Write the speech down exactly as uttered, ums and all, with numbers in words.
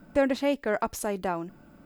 Turn the shaker upside down.